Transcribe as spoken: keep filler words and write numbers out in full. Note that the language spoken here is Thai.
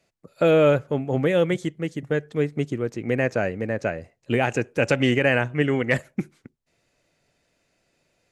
เออผมผมไม่เออไม่คิดไม่คิดว่าไม่ไม่คิดว่าจริงไม่แน่ใจไม่แน่ใจหรืออาจจะอาจจะมีก็ได้นะไม่รู้เหมือนกัน